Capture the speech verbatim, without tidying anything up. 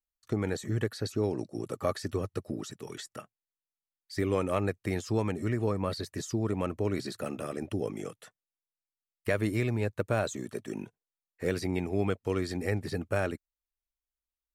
kahdeskymmenesyhdeksäs joulukuuta kaksituhattakuusitoista. Silloin annettiin Suomen ylivoimaisesti suurimman poliisiskandaalin tuomiot. Kävi ilmi, että pääsyytetyn, Helsingin huumepoliisin entisen päällikkö